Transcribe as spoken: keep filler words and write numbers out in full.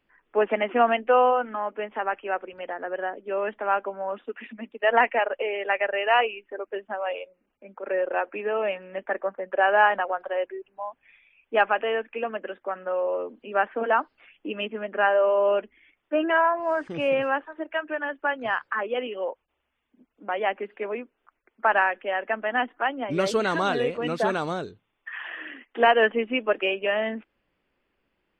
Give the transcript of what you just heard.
Pues en ese momento no pensaba que iba a primera, la verdad. Yo estaba como súper metida en la, car- eh, la carrera y solo pensaba en, en correr rápido, en estar concentrada, en aguantar el ritmo. Y a falta de dos kilómetros, cuando iba sola y me dice mi entrenador, venga, vamos, que vas a ser campeona de España. Ahí ya digo, vaya, que es que voy para quedar campeona de España. No suena mal, ¿eh? No suena mal. Claro, sí, sí, porque yo en